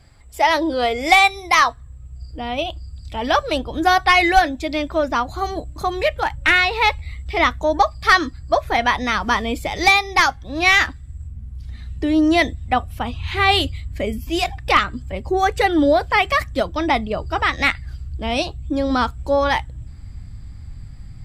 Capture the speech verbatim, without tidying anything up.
sẽ là người lên đọc. Đấy, cả lớp mình cũng giơ tay luôn, cho nên cô giáo không không biết gọi ai hết. Thế là cô bốc thăm, bốc phải bạn nào bạn ấy sẽ lên đọc nha. Tuy nhiên đọc phải hay, phải diễn cảm, phải khua chân múa tay các kiểu con đà điểu các bạn ạ. Đấy, nhưng mà cô lại